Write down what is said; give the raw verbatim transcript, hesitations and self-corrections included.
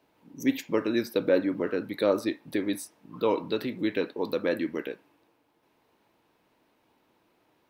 which button is the menu button, because it, there is no, nothing written on the menu button.